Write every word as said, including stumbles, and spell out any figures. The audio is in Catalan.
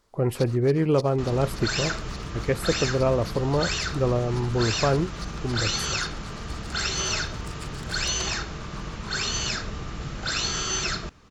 Quan s'alliberi la banda elàstica, aquesta perdrà la forma de l'envolupant convexa.